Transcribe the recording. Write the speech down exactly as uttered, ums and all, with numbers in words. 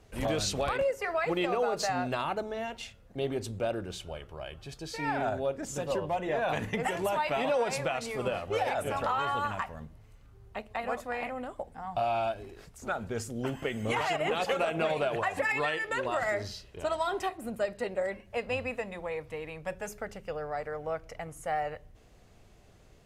You just swipe. How does your wife When you know, know it's that? not a match, maybe it's better to swipe right, just to see yeah, what. Just set your buddy up. Yeah. Good luck, pal. You know what's best you, for them, right? Yeah, that's so, right. We're looking out for him. I, I Which way? I don't know. Oh. Uh, it's not this looping motion. Yeah, not that I know that way. I'm trying right, to remember. Losses, yeah. It's been a long time since I've Tindered. It may be the new way of dating, but this particular writer looked and said,